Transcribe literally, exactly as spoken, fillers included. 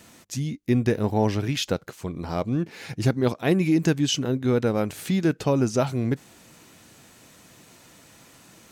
die in der Orangerie stattgefunden haben. Ich habe mir auch einige Interviews schon angehört, da waren viele tolle Sachen mit